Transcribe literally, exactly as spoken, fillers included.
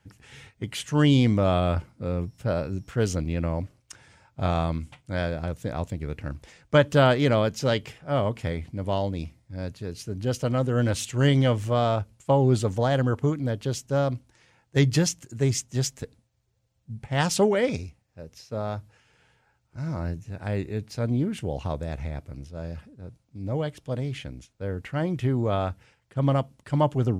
extreme uh, uh, prison, you know. Um, I'll, th- I'll think of the term. But, uh, you know, it's like, oh, okay, Navalny. Uh, it's just another in a string of uh, foes of Vladimir Putin that just, um, they just, they just pass away. It's, uh, oh, it, I, it's unusual how that happens. I, uh, no explanations. They're trying to uh, come up, come up with a